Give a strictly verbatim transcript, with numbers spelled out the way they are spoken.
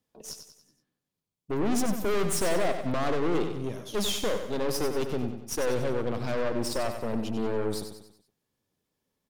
The reason Ford set up Model E yes. is short, you know, so that they can say, hey, we're going to hire all these software engineers.